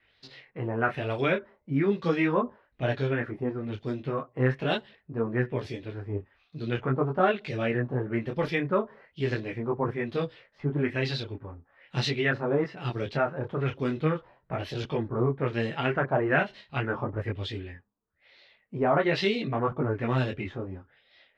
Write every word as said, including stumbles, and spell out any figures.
el enlace a la web y un código para que os beneficiéis de un descuento extra de un diez por ciento, es decir, de un descuento total que va a ir entre el veinte por ciento y el treinta y cinco por ciento si utilizáis ese cupón. Así que ya sabéis, aprovechad estos descuentos para haceros con productos de alta calidad al mejor precio posible. Y ahora ya sí, vamos con el tema del episodio.